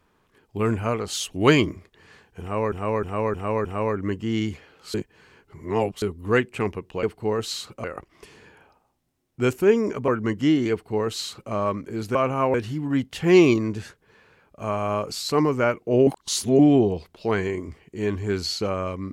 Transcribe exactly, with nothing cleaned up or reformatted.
learned how to swing. And Howard, Howard, Howard, Howard, Howard McGee, oh, a great trumpet player, of course. Uh, the thing about McGee, of course, um, is that Howard, he retained uh, some of that old school playing in his um,